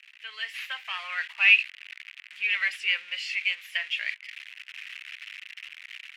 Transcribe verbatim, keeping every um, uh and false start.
The lists that follow are quite University of Michigan-centric.